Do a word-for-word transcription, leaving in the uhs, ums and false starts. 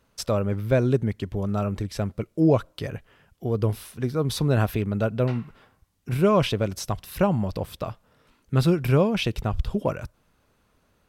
stör mig väldigt mycket på när de till exempel åker. Och de, liksom, som den här filmen, där, där de rör sig väldigt snabbt framåt ofta. Men så rör sig knappt håret.